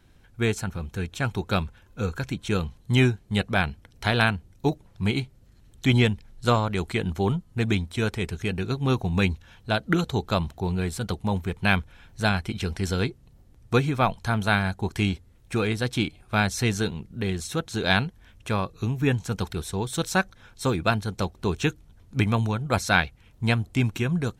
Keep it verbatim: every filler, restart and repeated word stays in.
về sản phẩm thời trang thổ cẩm ở các thị trường như Nhật Bản, Thái Lan, Úc, Mỹ. Tuy nhiên, do điều kiện vốn nên Bình chưa thể thực hiện được ước mơ của mình là đưa thổ cẩm của người dân tộc Mông Việt Nam ra thị trường thế giới. Với hy vọng tham gia cuộc thi, chuỗi giá trị và xây dựng đề xuất dự án cho ứng viên dân tộc thiểu số xuất sắc do Ủy ban Dân tộc tổ chức, Bình mong muốn đoạt giải nhằm tìm kiếm được